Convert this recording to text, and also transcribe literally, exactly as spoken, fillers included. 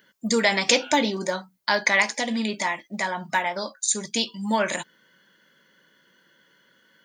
Durant aquest període, el caràcter militar de l'emperador sortí molt reforçat.